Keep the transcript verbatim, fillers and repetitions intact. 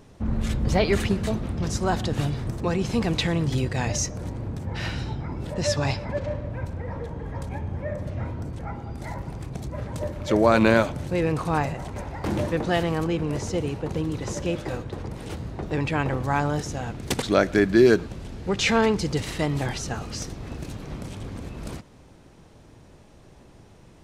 Is that your people? What's left of them? Why do you think I'm turning to you guys? This way. So why now? We've been quiet. Been planning on leaving the city, but they need a scapegoat. They've been trying to rile us up. Looks like they did. We're trying to defend ourselves.